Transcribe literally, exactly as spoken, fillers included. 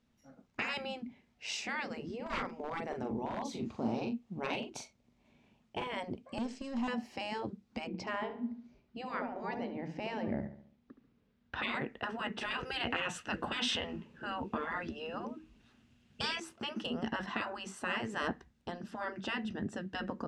I mean, surely you are more than the roles you play, right? And if you have failed big time, you are more than your failure. Part of what drove me to ask the question, who are you, is thinking of how we size up and form judgments of biblical